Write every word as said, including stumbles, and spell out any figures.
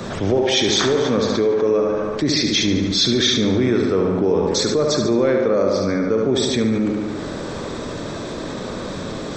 В общей сложности около тысячи с лишним выездов в год. Ситуации бывают разные. Допустим,